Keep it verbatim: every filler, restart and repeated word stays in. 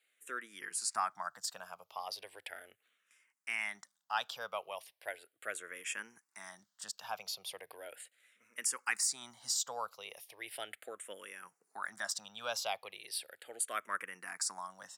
thirty years, the stock market's going to have a positive return. And I care about wealth pres- preservation and just having some sort of growth. Mm-hmm. And so I've seen historically a three-fund portfolio or investing in U S equities or a total stock market index along with